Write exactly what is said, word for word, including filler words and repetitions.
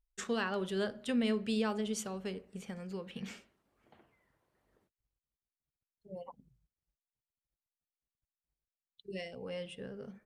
出来了，我觉得就没有必要再去消费以前的作品。对，对，我也觉得。